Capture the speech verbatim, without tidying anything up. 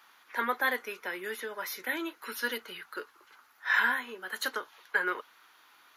保たれていた友情が次第に崩れてゆく。はい、またちょっとあの